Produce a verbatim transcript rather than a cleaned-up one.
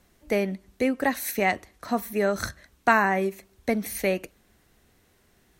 Wedyn, bywgraffiad, cofiwch, baedd, benthyg.